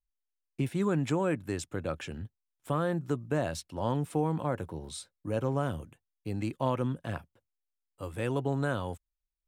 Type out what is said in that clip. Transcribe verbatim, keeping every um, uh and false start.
If you enjoyed this production, find the best long-form articles read aloud in the Audm app, available now